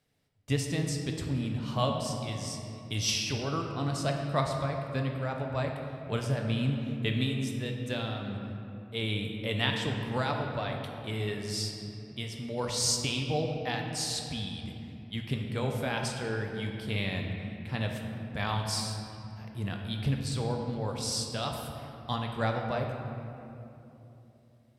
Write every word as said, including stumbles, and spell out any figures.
distance between hubs is is shorter on a cyclocross bike than a gravel bike. What does that mean? It means that um, a an actual gravel bike is is more stable at speed. You can go faster. You can kind of bounce. You know, you can absorb more stuff on a gravel bike.